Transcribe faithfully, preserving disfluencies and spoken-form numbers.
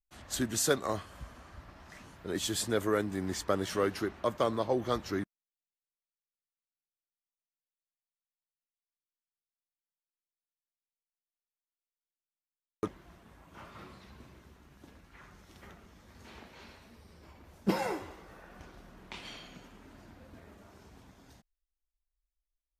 to the centre, and it's just never ending, this Spanish road trip. I've done the whole country.